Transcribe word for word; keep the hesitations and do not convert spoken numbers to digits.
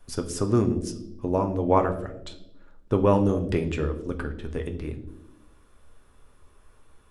of saloons along the waterfront, the well-known danger of liquor to the Indian.